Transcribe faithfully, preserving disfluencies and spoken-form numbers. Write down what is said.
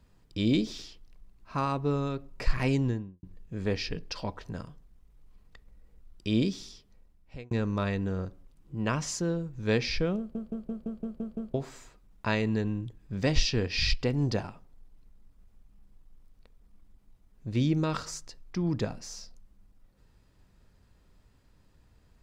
Ich habe keinen Wäschetrockner. Ich hänge meine nasse Wäsche auf einen Wäscheständer. Wie machst du das?